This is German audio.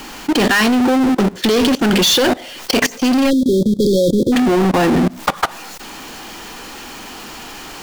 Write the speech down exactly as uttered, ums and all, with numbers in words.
die Reinigung und Pflege von Geschirr, Textilien, Bodenbelägen und Wohnräumen.